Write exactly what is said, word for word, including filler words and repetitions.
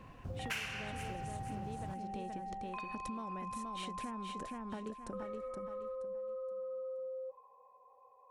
She was restless and even agitated. At moments, she trembled a little.